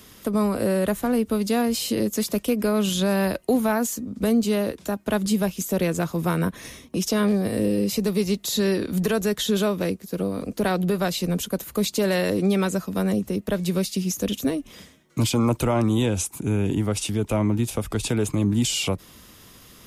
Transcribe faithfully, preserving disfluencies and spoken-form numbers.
Tobą, Rafale, i powiedziałaś coś takiego, że u was będzie ta prawdziwa historia zachowana. I chciałam się dowiedzieć, czy w Drodze Krzyżowej, którą, która odbywa się na przykład w kościele, nie ma zachowanej tej prawdziwości historycznej? Znaczy naturalnie jest i właściwie ta modlitwa w kościele jest najbliższa